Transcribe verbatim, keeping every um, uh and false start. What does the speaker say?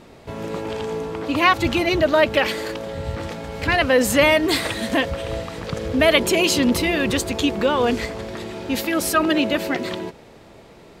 You have to get into like a kind of a Zen meditation too, just to keep going. You feel so many different